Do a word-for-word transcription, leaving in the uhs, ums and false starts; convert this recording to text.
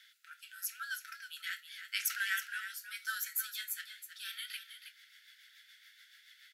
Reconocimos la oportunidad de explorar nuevos métodos de enseñanza que han enriquecido